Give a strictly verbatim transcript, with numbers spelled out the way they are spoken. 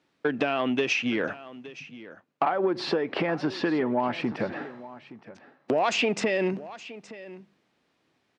down this year? I would say Kansas City and Washington. Washington. Washington